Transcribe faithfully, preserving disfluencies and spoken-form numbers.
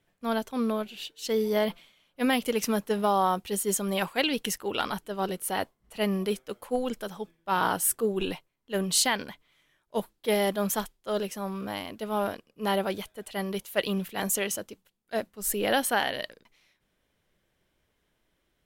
några tonårstjejer. Jag märkte liksom att det var precis som när jag själv gick i skolan, att det var lite så här trendigt och coolt att hoppa skollunchen. Och eh, de satt och liksom, eh, det var när det var jättetrendigt för influencers att typ eh, posera så här.